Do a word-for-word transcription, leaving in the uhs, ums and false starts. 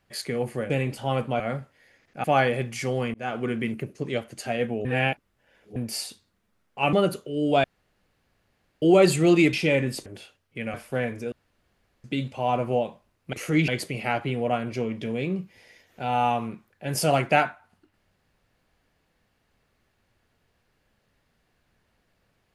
ex-girlfriend, spending time with my if I had joined, that would have been completely off the table. Now, and I'm one that's always always really appreciated, you know, friends. It's a big part of what makes me happy and what I enjoy doing. Um, and so like that